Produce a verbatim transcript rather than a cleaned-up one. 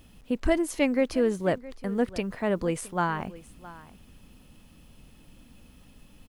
He put his finger to his lip and looked incredibly sly.